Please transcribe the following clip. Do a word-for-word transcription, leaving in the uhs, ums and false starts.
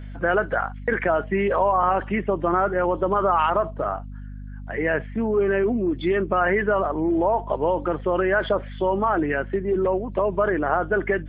dalada shirkaasi oo ah kii soddonaad ee wadamada Carabta ayaa si weyn ay u muujiyeen baahida loo qabo garsoorayaasha Soomaaliya sidii loogu tababari lahaa dalka